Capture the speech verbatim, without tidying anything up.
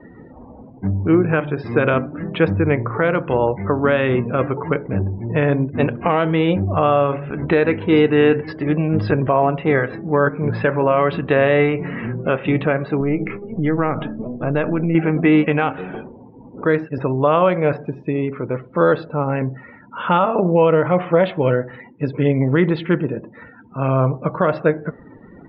We would have to set up just an incredible array of equipment and an army of dedicated students and volunteers working several hours a day, a few times a week, year-round. And that wouldn't even be enough. GRACE is allowing us to see for the first time how water, how fresh water is being redistributed um, across the